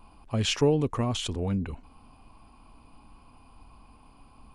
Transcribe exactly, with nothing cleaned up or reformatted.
I strolled across to the window.